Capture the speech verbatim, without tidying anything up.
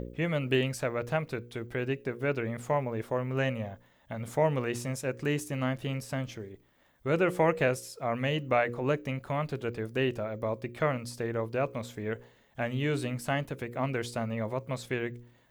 Human beings have attempted to predict the weather informally for millennia, and formally since at least the nineteenth century. Weather forecasts are made by collecting quantitative data about the current state of the atmosphere and using scientific understanding of atmospheric